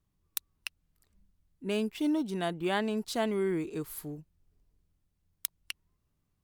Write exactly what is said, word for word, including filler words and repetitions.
Nantwi no gyina dua no nkyɛn rewe afuw.